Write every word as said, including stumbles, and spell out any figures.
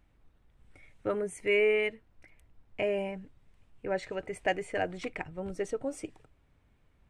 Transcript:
Vamos ver... É, eu acho que eu vou testar desse lado de cá. Vamos ver se eu consigo.